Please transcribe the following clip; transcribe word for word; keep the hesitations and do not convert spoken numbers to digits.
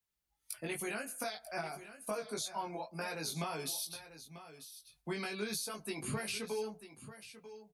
And if we don't, fa- uh, we don't focus uh, on what matters most, matters most, we may lose something perishable, something perishable